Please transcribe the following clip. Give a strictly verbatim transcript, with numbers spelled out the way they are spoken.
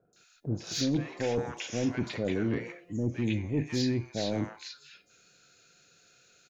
The snake fought frantically, making hissing sounds.